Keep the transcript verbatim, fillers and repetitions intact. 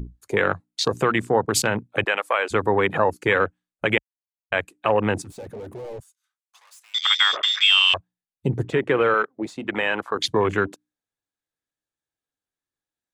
care. So thirty-four percent identify as overweight healthcare. Again, elements of secular growth. In particular, we see demand for exposure to